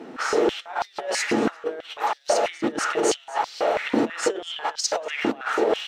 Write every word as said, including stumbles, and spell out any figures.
Extract your disk from under with your S P disk inside and place it on a disk holding platform.